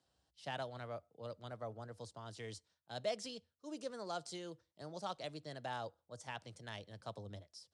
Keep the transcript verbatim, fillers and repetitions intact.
Shout out one of our one of our wonderful sponsors, uh, Begsy, who we giving the love to, and we'll talk everything about what's happening tonight in a couple of minutes.